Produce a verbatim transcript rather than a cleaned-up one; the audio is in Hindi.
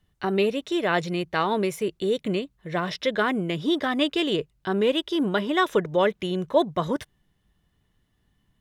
अमेरिकी राजनेताओं में से एक ने राष्ट्रगान नहीं गाने के लिए अमेरिकी महिला फुटबॉल टीम को बहुत